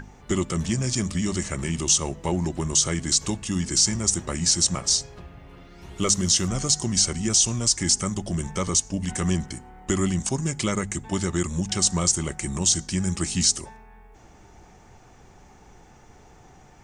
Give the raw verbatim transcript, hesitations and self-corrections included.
Pero también hay en Río de Janeiro, Sao Paulo, Buenos Aires, Tokio y decenas de países más. Las mencionadas comisarías son las que están documentadas públicamente, pero el informe aclara que puede haber muchas más de las que no se tienen registro.